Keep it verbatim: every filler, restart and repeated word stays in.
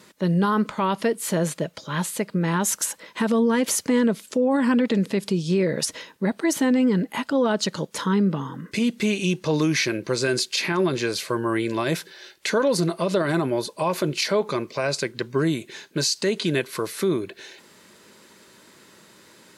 The nonprofit says that plastic masks have a lifespan of four hundred fifty years, representing an ecological time bomb. P P E pollution presents challenges for marine life. Turtles and other animals often choke on plastic debris, mistaking it for food.